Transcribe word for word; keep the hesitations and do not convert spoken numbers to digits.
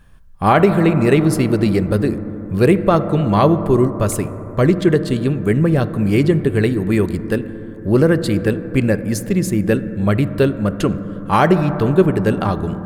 ஆடைகளை நிறைவு செய்வது என்பது விரைப்பாக்கும் மாவுப்பொருள் பசை பளிச்சிடச் செய்யும் வெண்மையாக்கும் ஏஜென்ட்டுகளை உபயோகித்தல், உலரச் செய்தல், பின்னர் இஸ்திரி செய்தல், மடித்தல் மற்றும் ஆடையை தொங்கவிடுதல் ஆகும்.